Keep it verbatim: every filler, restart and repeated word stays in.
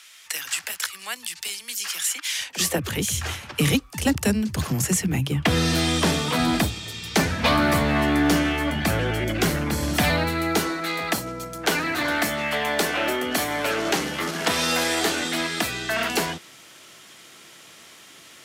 du patrimoine du pays Midi-Quercy. Juste après, Eric Clapton pour commencer ce mag.